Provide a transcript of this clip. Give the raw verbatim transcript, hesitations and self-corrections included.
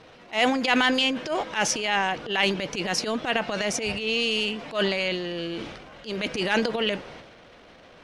Es un llamamiento hacia la investigación para poder seguir con el, investigando con el